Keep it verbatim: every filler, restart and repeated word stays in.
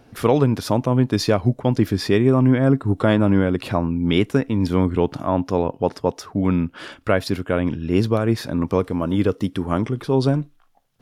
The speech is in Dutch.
ik vooral interessant aan vind, is ja, hoe kwantificeer je dat nu eigenlijk? Hoe kan je dat nu eigenlijk gaan meten in zo'n groot aantal, wat, wat, hoe een privacyverklaring leesbaar is en op welke manier dat die toegankelijk zal zijn?